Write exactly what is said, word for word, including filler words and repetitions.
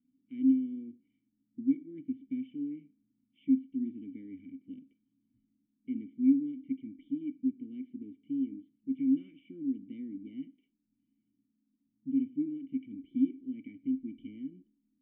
I know Whitworth especially shoots threes at a very high clip. And if we want to compete with the likes of those teams, which I'm not sure we're there yet, but if we want to compete like I think we can,